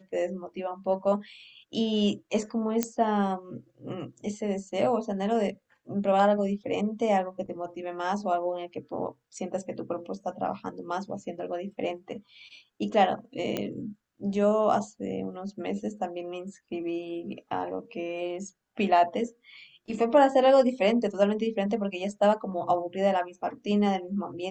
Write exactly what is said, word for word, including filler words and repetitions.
te desmotiva un poco y es como esa, mm, ese deseo o ese anhelo de probar algo diferente, algo que te motive más o algo en el que tú sientas que tu cuerpo está trabajando más o haciendo algo diferente. Y claro, eh, yo hace unos meses también me inscribí a lo que es Pilates y fue para hacer algo diferente, totalmente diferente porque ya estaba como aburrida de la misma rutina, del mismo ambiente